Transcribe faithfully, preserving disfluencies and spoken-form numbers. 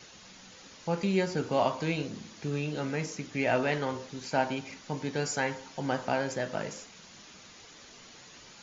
Forty years ago, after doing, doing a maths degree, I went on to study computer science on my father's advice.